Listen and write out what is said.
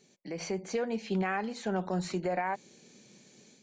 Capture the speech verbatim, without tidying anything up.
Le sezioni finali sono considerate